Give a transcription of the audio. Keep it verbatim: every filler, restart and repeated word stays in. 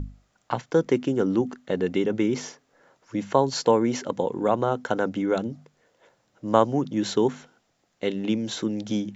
after taking A Look At The Database We found stories about Rama Kannabiran Mahmood Yusof and Lim Sun Gee